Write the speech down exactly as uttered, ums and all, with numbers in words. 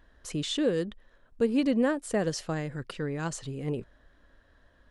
He should, but he did not satisfy her curiosity any.